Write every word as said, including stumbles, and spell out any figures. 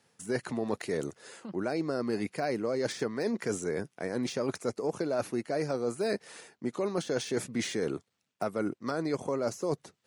זה כמו מקל. אולי אם האמריקאי לא היה שמן כזה, היה נשאר קצת אוכל לאפריקאי הרזה, מכל מה שהשף בישל. אבל מה אני יכול לעשות?